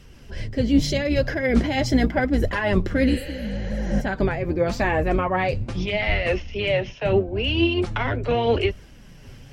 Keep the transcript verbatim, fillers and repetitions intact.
Because you share your current passion and purpose. I am pretty talking about Every Girl Shines. Am I right? Yes, yes. So we, our goal is